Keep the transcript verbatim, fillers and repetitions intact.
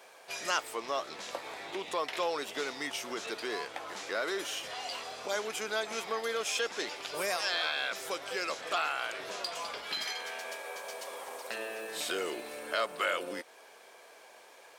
Not for nothing. Lou Tontone's gonna meet you with the beer. Gavish? Why would you not use Marino shipping? Well... Ah, forget about it. So, how about we...